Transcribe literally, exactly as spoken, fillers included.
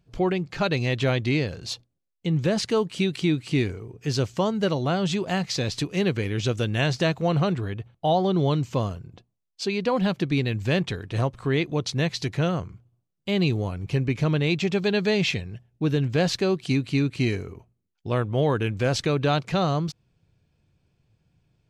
supporting cutting-edge ideas. Invesco Q Q Q is a fund that allows you access to innovators of the NASDAQ one hundred all in one fund. So you don't have to be an inventor to help create what's next to come. Anyone can become an agent of innovation with Invesco Q Q Q. Learn more at Invesco dot com.